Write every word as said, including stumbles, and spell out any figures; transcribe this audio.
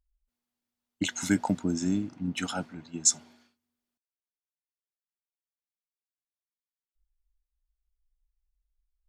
Ils pouvaient composer une durable liaison.